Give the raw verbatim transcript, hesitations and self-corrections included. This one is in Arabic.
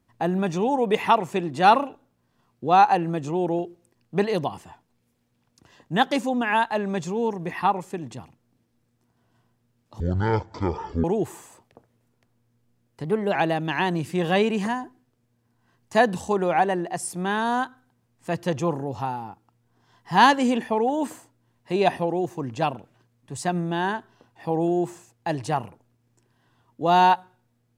المجرور بحرف الجر والمجرور بالإضافة. نقف مع المجرور بحرف الجر. هناك حروف تدل على معاني في غيرها تدخل على الأسماء فتجرها، هذه الحروف هي حروف الجر، تسمى حروف الجر.